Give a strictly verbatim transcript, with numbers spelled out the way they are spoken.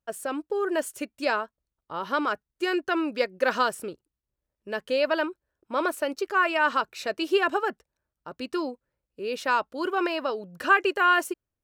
असम्पूर्णस्थित्या अहम् अत्यन्तं व्यग्रः अस्मि। न केवलं मम सञ्चिकायाः क्षतिः अभवत्, अपि तु एषा पूर्वमेव उद्घाटिता आसीत्!